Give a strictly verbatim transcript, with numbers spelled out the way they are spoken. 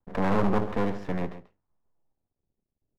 كان أول دور تاني السنة دي.